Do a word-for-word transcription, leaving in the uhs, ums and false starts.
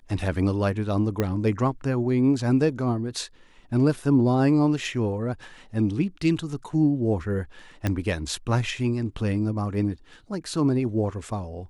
And having alighted on the ground, they dropped their wings and their garments, and left them lying on the shore, and leaped into the cool water, and began splashing and playing about in it like so many waterfowl.